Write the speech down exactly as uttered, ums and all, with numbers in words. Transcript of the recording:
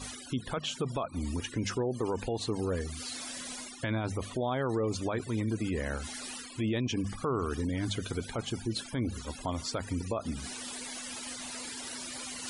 He touched the button which controlled the repulsive rays, and as the flyer rose lightly into the air, the engine purred in answer to the touch of his finger upon a second button.